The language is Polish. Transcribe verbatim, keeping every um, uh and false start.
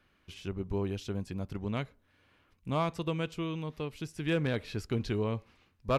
żeby było jeszcze więcej na trybunach. No a co do meczu, no to wszyscy wiemy, jak się skończyło.